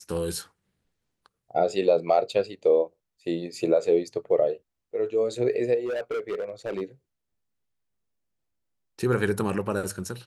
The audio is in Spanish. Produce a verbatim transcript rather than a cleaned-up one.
todo eso. Ah, sí, las marchas y todo. Sí, sí las he visto por ahí. Pero yo eso, ese día prefiero no salir. Sí, prefiere tomarlo para descansar.